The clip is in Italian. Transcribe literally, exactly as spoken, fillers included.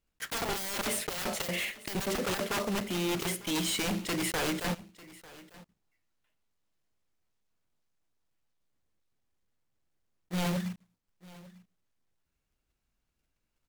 Come mi dispiace. Sì, invece con la tua come ti gestisci? Cioè di solito? Cioè di solito? Mm, mm.